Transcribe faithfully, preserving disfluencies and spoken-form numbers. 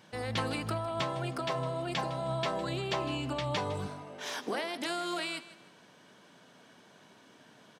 Where do we go, we go, we go, we go? Where do we